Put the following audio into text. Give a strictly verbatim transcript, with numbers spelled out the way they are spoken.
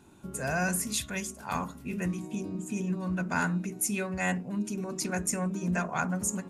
äh, sie spricht auch über die vielen, vielen wunderbaren Beziehungen und die Motivation, die in der Ordnungsmagie